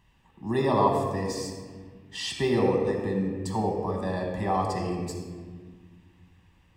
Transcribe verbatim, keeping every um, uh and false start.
reel off this spiel that they've been taught by their P R teams